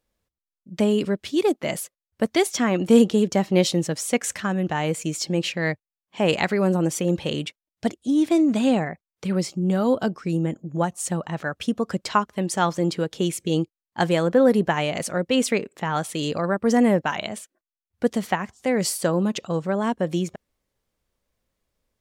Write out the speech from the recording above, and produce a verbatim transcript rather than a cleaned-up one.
They repeated this, but this time they gave definitions of six common biases to make sure, hey, everyone's on the same page. But even there, there was no agreement whatsoever. People could talk themselves into a case being availability bias or base rate fallacy or representative bias. But the fact that there is so much overlap of these